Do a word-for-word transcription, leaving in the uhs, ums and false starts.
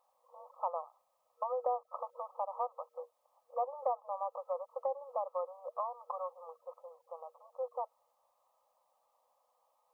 این سلام، امید است خوب و سرحال باشید. در این برنامه گزارش داریم درباره آن گروه موسیقی سنتی که